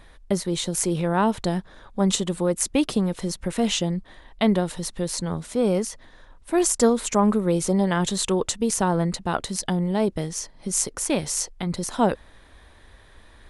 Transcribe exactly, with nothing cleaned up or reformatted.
As we shall see hereafter, one should avoid speaking of his profession and of his personal affairs, for a still stronger reason an artist ought to be silent about his own labours, his success, and his hope.